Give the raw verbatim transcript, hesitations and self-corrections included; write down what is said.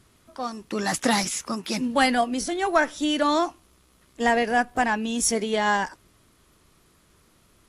Con tú las traes, ¿con quién? Bueno, mi sueño guajiro, la verdad para mí sería